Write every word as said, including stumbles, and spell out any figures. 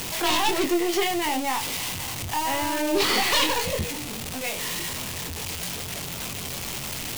Vraag te verzinnen, ja. Um, Oké. Okay.